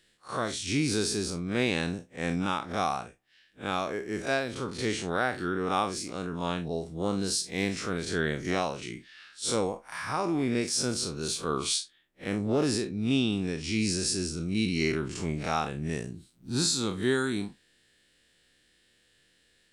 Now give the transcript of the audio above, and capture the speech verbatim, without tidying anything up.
Christ Jesus is a man and not God. Now, if that interpretation were accurate, it would obviously undermine both oneness and Trinitarian theology. So, how do we make sense of this verse, and what does it mean that Jesus is the mediator between God and men? This is a very